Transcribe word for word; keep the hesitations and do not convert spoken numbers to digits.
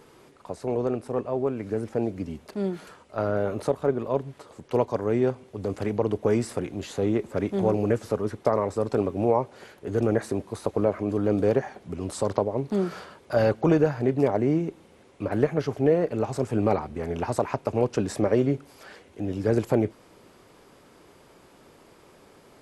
خاصه هو ده الانتصار الاول للجهاز الفني الجديد. آه انتصار خارج الارض في بطوله قاريه قدام فريق برده كويس، فريق مش سيء، فريق مم. هو المنافس الرئيسي بتاعنا على صداره المجموعه. قدرنا نحسم القصه كلها الحمد لله امبارح بالانتصار طبعا. آه كل ده هنبني عليه مع اللي احنا شفناه اللي حصل في الملعب، يعني اللي حصل حتى في ماتش الاسماعيلي ان الجهاز الفني